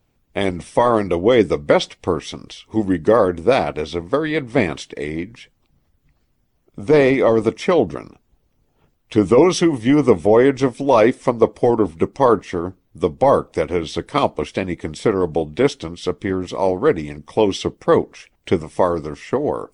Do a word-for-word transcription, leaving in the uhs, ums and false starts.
and far and away the best persons who regard that as a very advanced age. They are the children. To those who view the voyage of life from the port of departure, the bark that has accomplished any considerable distance appears already in close approach to the farther shore.